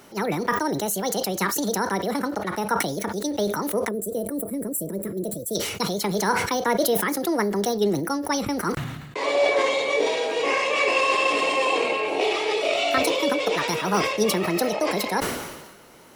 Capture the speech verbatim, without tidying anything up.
有兩百多名嘅示威者聚集，升起咗代表香港獨立嘅國旗，以及已經被港府禁止嘅光復香港時代革命嘅旗幟，一起唱起咗係代表住反送中運動嘅願榮光歸香港，喊出香港獨立嘅口號。現場群眾亦都舉出咗